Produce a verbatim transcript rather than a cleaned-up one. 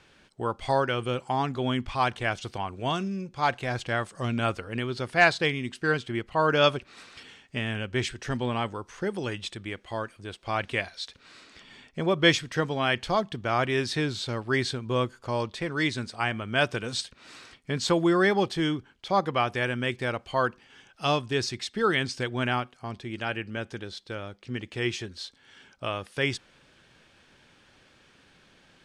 were a part of an ongoing podcast-a-thon, one podcast after another. And it was a fascinating experience to be a part of. And uh, Bishop Trimble and I were privileged to be a part of this podcast. And what Bishop Trimble and I talked about is his uh, recent book called ten Reasons I Am a Methodist. And so we were able to talk about that and make that a part of this experience that went out onto United Methodist uh, Communications uh, Facebook.